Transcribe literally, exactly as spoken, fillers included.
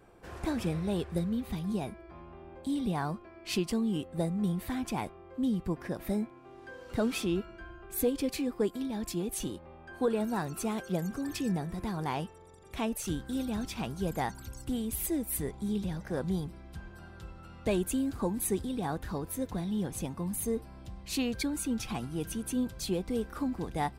到人类文明繁衍，医疗始终与文明发展密不可分。同时，随着智慧医疗崛起，互联网加人工智能的到来，开启医疗产业的第四次医疗革命。北京宏慈医疗投资管理有限公司是中信产业基金绝对控股的